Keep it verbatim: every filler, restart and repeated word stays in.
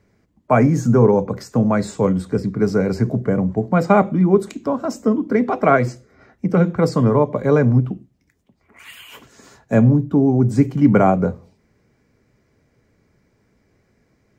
Países da Europa que estão mais sólidos, que as empresas aéreas recuperam um pouco mais rápido, e outros que estão arrastando o trem para trás. Então a recuperação na Europa ela é muito, é muito desequilibrada.